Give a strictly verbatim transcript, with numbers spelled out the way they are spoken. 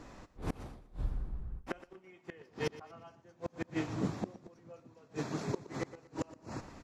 নিয়েছে যে সারা রাজ্যের মধ্যে যে দুস্থ পরিবারগুলো যে দুস্থ